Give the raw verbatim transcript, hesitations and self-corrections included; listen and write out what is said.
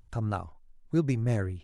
Come now, we'll be merry.